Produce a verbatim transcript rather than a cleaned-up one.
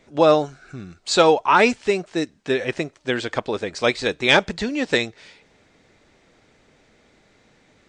Well, hmm. so I think that the, I think there's a couple of things. Like you said, the Aunt Petunia thing,